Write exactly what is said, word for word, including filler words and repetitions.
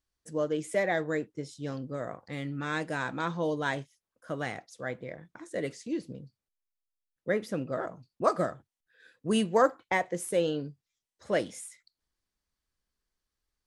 well, they said I raped this young girl. And my God, my whole life collapsed right there. I said, excuse me, rape some girl? What girl? We worked at the same place.